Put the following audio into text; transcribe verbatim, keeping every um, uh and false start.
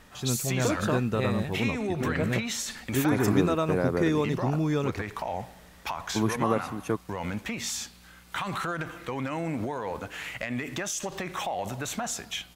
없이는 통일하면 안 된다라는 네. 법은 없기 때문에 그리고 이제 우리나라는 국회의원이 국무위원을 conquered the known world. And guess what they called this message?